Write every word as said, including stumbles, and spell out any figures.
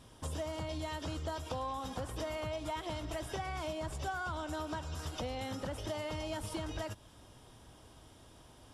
Estrella grita con tu estrella, entre estrellas con Omar, entre estrellas siempre.